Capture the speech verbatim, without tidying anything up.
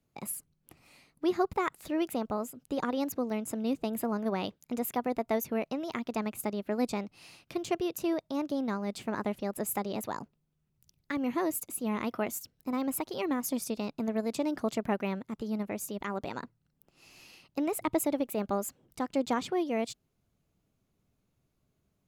this. We hope that through examples, the audience will learn some new things along the way and discover that those who are in the academic study of religion contribute to and gain knowledge from other fields of study as well. I'm your host, Sierra Eichhorst, and I'm a second-year master's student in the Religion and Culture program at the University of Alabama. In this episode of Examples, Doctor Joshua Urich